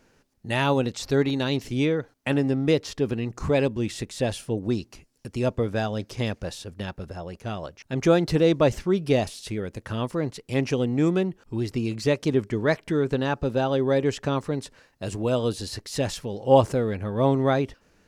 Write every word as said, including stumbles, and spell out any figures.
Now in its thirty-ninth year, and in the midst of an incredibly successful week at the Upper Valley campus of Napa Valley College. I'm joined today by three guests here at the conference. Angela Newman, who is the Executive Director of the Napa Valley Writers Conference, as well as a successful author in her own right.